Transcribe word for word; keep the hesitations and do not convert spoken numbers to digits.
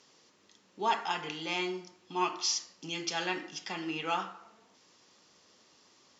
what are the landmarks near Jalan Ikan Merah?